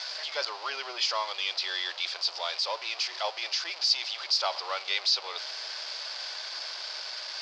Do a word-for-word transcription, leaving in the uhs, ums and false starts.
You guys are really, really strong on the interior defensive line, so I'll be intri- I'll be intrigued to see if you can stop the run game similar to...